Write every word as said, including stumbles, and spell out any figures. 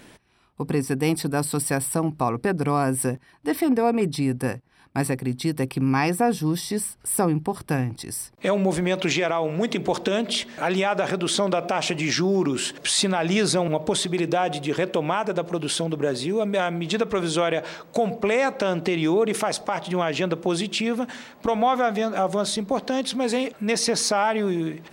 O presidente da associação, Paulo Pedrosa, defendeu a medida, mas acredita que mais ajustes são importantes. É um movimento geral muito importante, aliado à redução da taxa de juros, sinaliza uma possibilidade de retomada da produção do Brasil. A medida provisória completa a anterior e faz parte de uma agenda positiva, promove avanços importantes, mas é necessário